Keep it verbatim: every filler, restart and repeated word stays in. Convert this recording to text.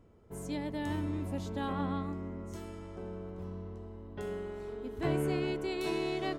Jedem Verstand. Ich weiss, in dir